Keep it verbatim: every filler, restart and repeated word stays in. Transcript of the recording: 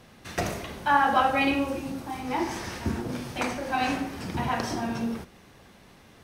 Uh, Bob Rainey will be playing next. Um, thanks for coming. I have some